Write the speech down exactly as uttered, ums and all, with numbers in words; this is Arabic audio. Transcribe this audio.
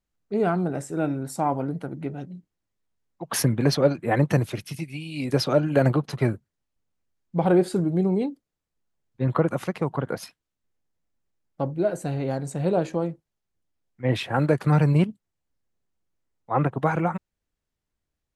ايه يا عم الأسئلة الصعبة اللي انت بتجيبها دي؟ اقسم بالله سؤال، يعني انت نفرتيتي دي، ده سؤال اللي انا جاوبته كده. بحر بيفصل بين مين ومين؟ بين قاره افريقيا وقاره اسيا. طب لا سهل، يعني سهلها شوية. ماشي، عندك نهر النيل، وعندك البحر الاحمر،